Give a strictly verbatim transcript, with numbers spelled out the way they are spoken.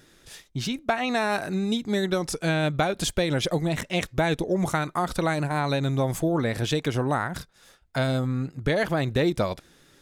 Je ziet bijna niet meer dat uh, buitenspelers ook echt, echt buitenom gaan, achterlijn halen en hem dan voorleggen. Zeker zo laag. Um, Bergwijn deed dat.